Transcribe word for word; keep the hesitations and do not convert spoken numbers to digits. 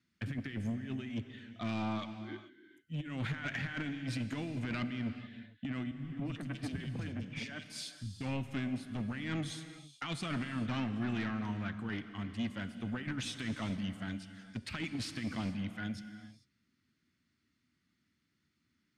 I think they've really, uh, you know, had, had an easy go of it. I mean, you know, you look at this, they played the Jets, Dolphins, the Rams, outside of Aaron Donald, really aren't all that great on defense. The Raiders stink on defense. The Titans stink on defense.